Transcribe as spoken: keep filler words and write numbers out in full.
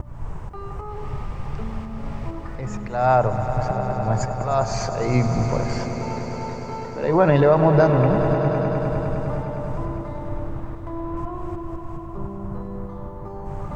Es claro, más clase ahí pues. Pero ahí bueno, ahí le vamos dando, ¿no?